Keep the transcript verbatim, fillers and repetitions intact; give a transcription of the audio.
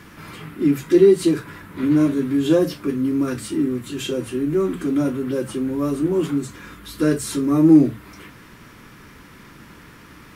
И в-третьих, не надо бежать, поднимать и утешать ребенка, надо дать ему возможность встать самому